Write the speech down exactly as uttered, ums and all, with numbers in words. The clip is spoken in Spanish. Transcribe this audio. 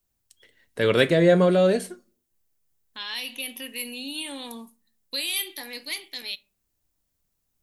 ¿Te acordás que habíamos hablado de eso? Ay, qué entretenido. Cuéntame, cuéntame.